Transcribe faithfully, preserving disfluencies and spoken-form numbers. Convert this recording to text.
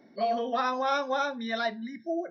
โอ้วางวางวางมีอะไรรีบพูด